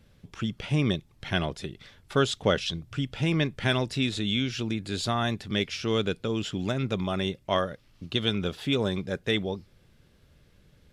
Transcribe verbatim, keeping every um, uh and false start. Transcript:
Prepayment penalty. First question, prepayment penalties are usually designed to make sure that those who lend the money are given the feeling that they will